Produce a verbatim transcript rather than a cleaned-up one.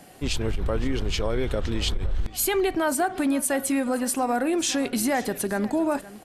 Очень подвижный человек, отличный. Семь лет назад по инициативе Владислава Рымши, зятя Цыганкова,